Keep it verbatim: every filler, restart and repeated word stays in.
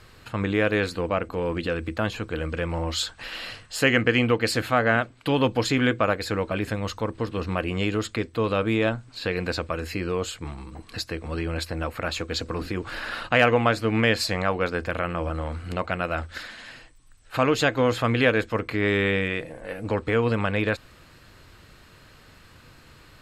Familiares do barco Villa de Pitanxo, que lembremos, seguen pedindo que se faga todo o posible para que se localicen os corpos dos mariñeiros que todavía seguen desaparecidos este, como digo, neste naufraxio que se produciu hai algo máis dun mes en augas de Terranova, no, no Canadá. Falou xa cos familiares porque golpeou de maneira